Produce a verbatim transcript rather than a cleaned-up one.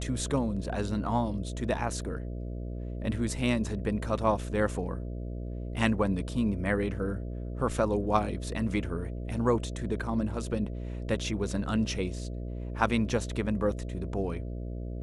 two scones as an alms to the asker, and whose hands had been cut off therefore. And when the king married her, her fellow wives envied her, and wrote to the common husband that she was an unchaste, having just given birth to the boy.